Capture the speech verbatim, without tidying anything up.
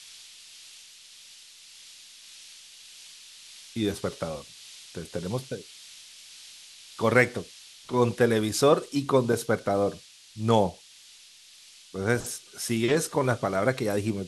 y despertador. Entonces tenemos, te- correcto, con televisor y con despertador. No. Entonces, sigues con las palabras que ya dijimos.